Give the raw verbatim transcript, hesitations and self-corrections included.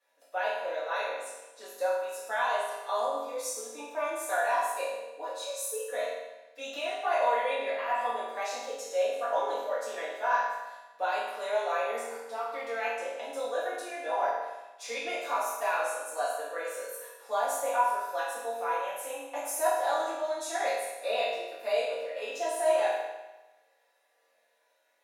Bite liars, just don't be surprised if all of your sleuthing friends start asking, what's your secret? Begin by ordering your at-home impression kit today for only fourteen ninety-five. Bite clear aligners are doctor-directed and delivered to your door. Treatment costs thousands less than braces. Plus, they offer flexible financing, accept eligible insurance, and you can pay with your H S A